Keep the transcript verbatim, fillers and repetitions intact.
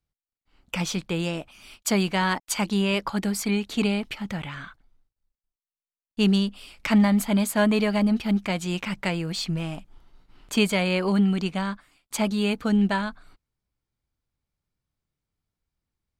가실 때에 저희가 자기의 겉옷을 길에 펴더라. 이미 감람산에서 내려가는 편까지 가까이 오심에 제자의 온 무리가 자기의 본바